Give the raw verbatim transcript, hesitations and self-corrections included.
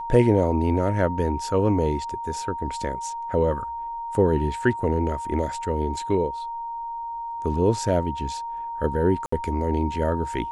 Paganel need not have been so amazed at this circumstance, however, for it is frequent enough in Australian schools. The little savages are very quick in learning geography,